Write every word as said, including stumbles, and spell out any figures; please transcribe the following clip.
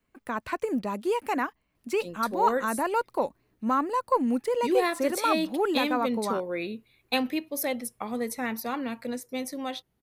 ᱠᱟᱛᱷᱟᱛᱮᱧ ᱨᱟᱹᱜᱤ ᱟᱠᱟᱱᱟ ᱡᱮ ᱟᱵᱚᱣᱟᱜ ᱟᱫᱟᱞᱚᱛ ᱠᱚ ᱢᱟᱢᱞᱟ ᱠᱚ ᱢᱩᱪᱟᱹᱫ ᱞᱟᱹᱜᱤᱫ ᱥᱮᱨᱢᱟ ᱵᱷᱩᱨ ᱞᱟᱜᱟᱣ ᱟᱠᱚᱣᱟ ᱾ And people say this all the time, so I'm not going to spend too much